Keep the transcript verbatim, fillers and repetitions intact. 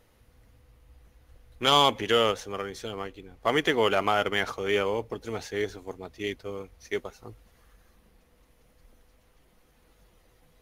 No, piró, se me reinició la máquina. Para mí tengo la madre media jodida, vos por tema hace eso, formatía y todo, sigue pasando.